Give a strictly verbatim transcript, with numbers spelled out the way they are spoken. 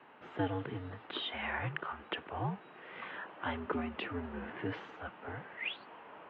settled in the chair and comfortable, I'm going to remove the slippers